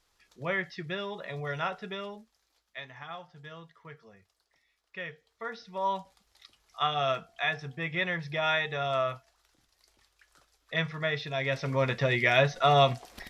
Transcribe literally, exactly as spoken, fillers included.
where to build and where not to build, and how to build quickly. Okay, first of all, uh, as a beginner's guide uh, information, I guess I'm going to tell you guys. Um,